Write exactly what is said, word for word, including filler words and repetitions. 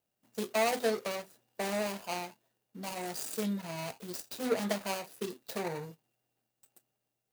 The idol of Varaha Narasimha is two and a half feet tall.